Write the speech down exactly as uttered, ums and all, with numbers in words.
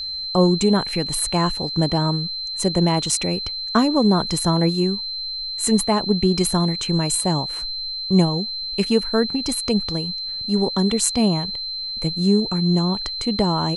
"Oh, do not fear the scaffold, madame," said the magistrate. "I will not dishonor you, since that would be dishonor to myself. No, if you have heard me distinctly, you will understand that you are not to die